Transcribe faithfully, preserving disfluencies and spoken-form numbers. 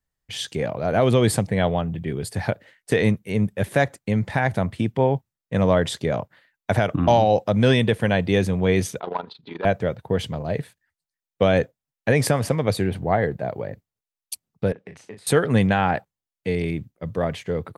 scale. That, that was always something I wanted to do, was to to in, in affect impact on people in a large scale. I've had mm-hmm. all a million different ideas and ways I wanted to do that throughout the course of my life, but I think some some of us are just wired that way. But it's, it's certainly not a a broad stroke